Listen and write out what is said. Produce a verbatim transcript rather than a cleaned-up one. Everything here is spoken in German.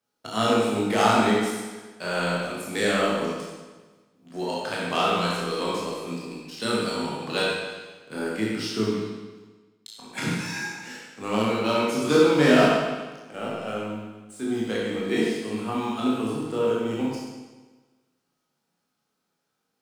Ahnung von gar nix, äh, ans Meer und wo auch kein Bademeister oder sonst was sind und stellen uns einfach auf'n Brett, äh, geht bestimmt. Und dann waren wir waren wir zu dritt im Meer, ja, ähm, Simi, Becky und ich und haben alle versucht, da irgendwie rumzu